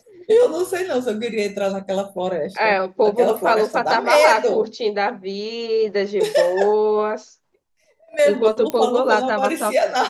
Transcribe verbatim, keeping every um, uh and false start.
Eu não sei não se eu queria entrar naquela floresta. É, o povo Aquela falou floresta para dá tava lá medo. curtindo a vida, de boas, Mesmo, enquanto o não povo falou que eu lá não tava só. aparecia, não.